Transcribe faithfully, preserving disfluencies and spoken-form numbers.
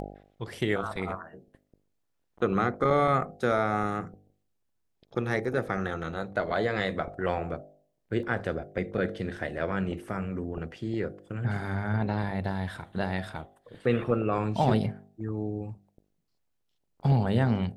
โอเคโอเคครับส่วนมากก็จะคนไทยก็จะฟังแนวนั้นนะแต่ว่ายังไงแบบลองแบบเฮ้ยอาจจะแบบไปเปิดเคนไขแล้วว่านิดฟังดูนะพี่แบบค่อนข้างอ่าที่ได้ได้ครับได้ครับเป็นคนร้องอ๋อชิวอ๋ออย่าง